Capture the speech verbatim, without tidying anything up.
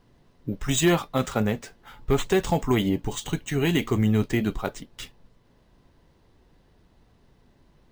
ou plusieurs intranets peuvent être employés pour structurer les communautés de pratique.